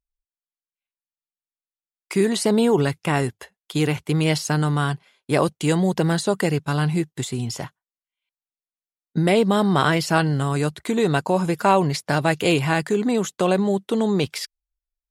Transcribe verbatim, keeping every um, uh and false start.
Kyllä se miulle käyp, kiirehti mies sanomaan ja otti jo muutaman sokeripalan hyppysiinsä. Mei mamma ai sannoo, jot kylmä kohvi kaunistaa, vaik ei hää kyl miust ole muuttunut miksi.